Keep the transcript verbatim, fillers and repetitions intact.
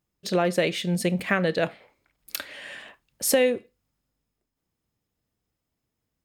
hospitalizations in Canada. So